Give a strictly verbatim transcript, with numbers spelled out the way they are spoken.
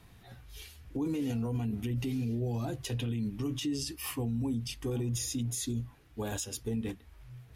Women in Roman Britain wore chatelaine brooches from which toilet seats were suspended.